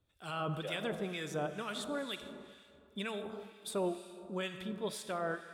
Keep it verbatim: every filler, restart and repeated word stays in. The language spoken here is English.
Um, but yeah. the other thing is, uh, no, I was just wondering, like, you know, so when people start